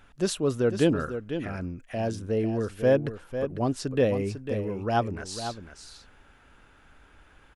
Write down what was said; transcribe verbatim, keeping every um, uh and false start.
This was their, this dinner, was their dinner, and as they, as were, they fed, were fed but once a day, once a day they were ravenous. They were ravenous.